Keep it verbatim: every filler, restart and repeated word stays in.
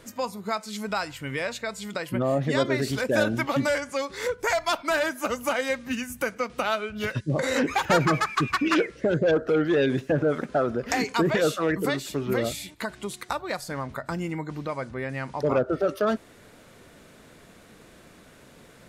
sposób chyba coś wydaliśmy, wiesz? Chyba coś wydaliśmy. No, chyba ja myślę, że te banery są, te banery są zajebiste totalnie. No, ja to wiem, ja naprawdę. Ej, a weź, ja weź, weź kaktus, albo ja w sumie mam kaktus, a nie, nie mogę budować, bo ja nie mam opa. Dobra, to co?